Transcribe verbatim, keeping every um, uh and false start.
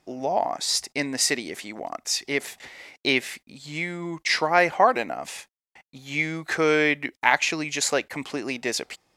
lost in the city if you want. If if you try hard enough, you could actually just like completely disappear.